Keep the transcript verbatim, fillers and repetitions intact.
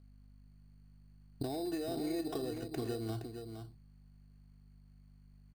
Ne oldu ya? Niye bu kadar sıktın canına?